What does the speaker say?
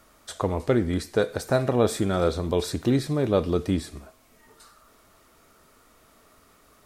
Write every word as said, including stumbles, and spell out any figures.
Com a periodista, estan relacionades amb el ciclisme i l'atletisme.